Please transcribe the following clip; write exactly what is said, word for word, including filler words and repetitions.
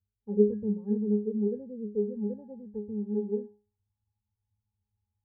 அடிபட்ட மாணவனுக்கு முதலுதவி செய்ய முதலுதவி பெட்டி இல்லையே.